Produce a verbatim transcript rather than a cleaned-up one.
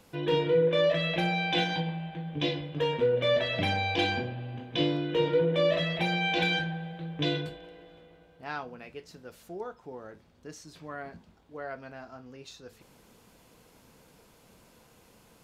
Now, when I get to the four chord, this is where I, where I'm going to unleash the